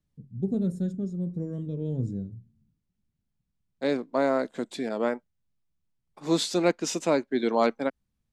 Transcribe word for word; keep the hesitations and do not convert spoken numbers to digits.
Bu kadar saçma sapan programlar olamaz ya. Evet bayağı kötü ya. Ben Houston Rockets'ı takip ediyorum. Alperen